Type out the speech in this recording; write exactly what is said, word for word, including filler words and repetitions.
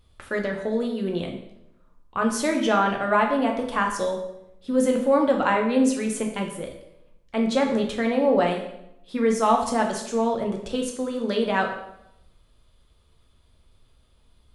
for their holy union. On Sir John arriving at the castle, he was informed of Irene's recent exit, and gently turning away, he resolved to have a stroll in the tastefully laid out